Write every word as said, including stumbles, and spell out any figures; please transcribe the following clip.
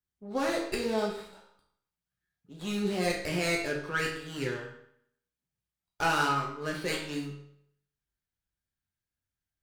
What if you had had a great year? Um, let's say you